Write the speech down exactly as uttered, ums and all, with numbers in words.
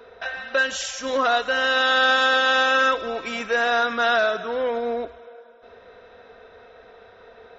الشهداء إذا ما دعوا